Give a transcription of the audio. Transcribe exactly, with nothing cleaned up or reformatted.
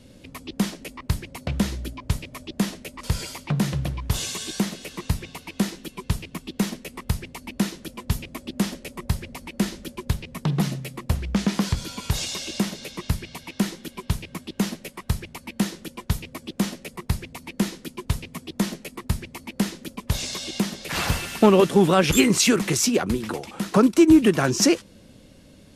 On ne retrouvera bien sûr que si, amigo. Continue de danser